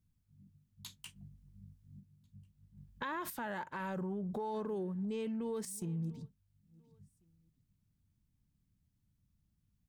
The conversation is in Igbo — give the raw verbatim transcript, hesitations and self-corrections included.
A fara Arụgọrụ n'elu osimiri.